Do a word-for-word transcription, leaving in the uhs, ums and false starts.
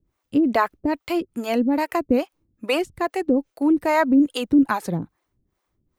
Doctor ᱴᱷᱮᱫ ᱧᱮᱞ ᱵᱟᱲᱟ ᱠᱟᱛᱮ ᱵᱮᱥ ᱠᱟᱛᱮ ᱫᱚ ᱠᱩᱞ ᱠᱟᱭᱟᱵᱤᱱ ᱤᱛᱩᱱ ᱟᱥᱲᱟ ᱾